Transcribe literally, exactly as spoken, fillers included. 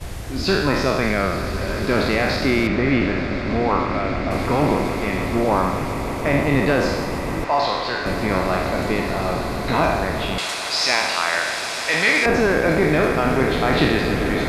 Certainly something of Dostoevsky, maybe even more uh, of Gogol in Warm, and, and it does also certainly feel like a bit of gut-wrenching satire. And maybe that's a, a good note on which I should just introduce